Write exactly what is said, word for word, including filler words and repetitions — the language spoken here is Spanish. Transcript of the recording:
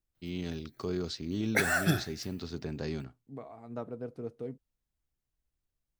Y el Código Civil dos mil seiscientos setenta y uno. Bah, anda a aprendértelo, estoy.